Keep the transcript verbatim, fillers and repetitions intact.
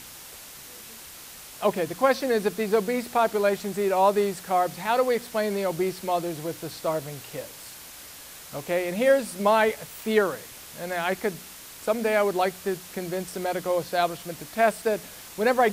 Okay, the question is, if these obese populations eat all these carbs, how do we explain the obese mothers with the starving kids? Okay, and here's my theory. And I could, someday I would like to convince the medical establishment to test it. Whenever I